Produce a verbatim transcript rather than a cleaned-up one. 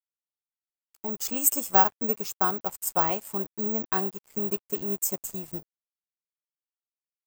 Und schließlich warten wir gespannt auf zwei von Ihnen angekündigte Initiativen.